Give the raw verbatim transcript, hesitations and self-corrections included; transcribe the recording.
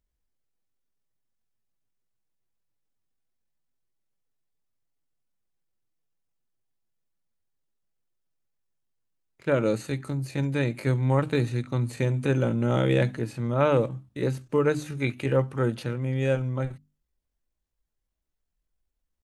Claro, soy consciente de que he muerto y soy consciente de la nueva vida que se me ha dado. Y es por eso que quiero aprovechar mi vida al máximo.